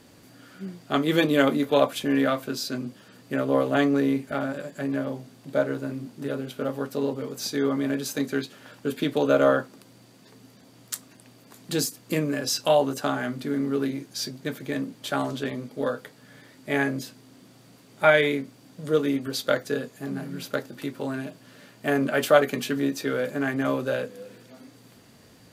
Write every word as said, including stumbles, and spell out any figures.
Um, even, you know, Equal Opportunity Office and, you know, Laura Langley, uh, I know better than the others, but I've worked a little bit with Sue. I mean, I just think there's there's people that are just in this all the time, doing really significant, challenging work. And I really respect it, and I respect the people in it. And I try to contribute to it, and I know that